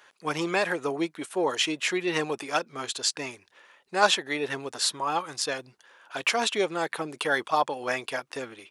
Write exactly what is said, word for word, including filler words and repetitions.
When he met her the week before, she had treated him with the utmost disdain. Now she greeted him with a smile and said, "I trust you have not come to carry Papa away in captivity."